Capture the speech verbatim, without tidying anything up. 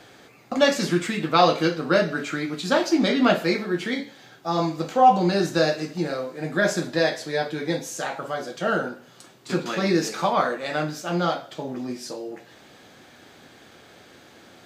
Up next is Retreat Devalika, the red retreat, which is actually maybe my favorite retreat. Um, the problem is that, it, you know, in aggressive decks, we have to, again, sacrifice a turn to, to play, play this card, and I'm just, I'm not totally sold.